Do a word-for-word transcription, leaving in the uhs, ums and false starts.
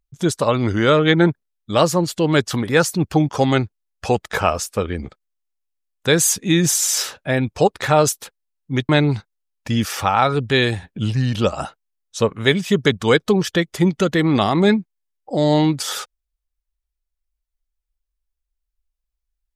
Das allen Hörerinnen, lass uns doch mal zum ersten Punkt kommen, Podcasterin. Das ist ein Podcast mit meinem die Farbe Lila. So, welche Bedeutung steckt hinter dem Namen? Und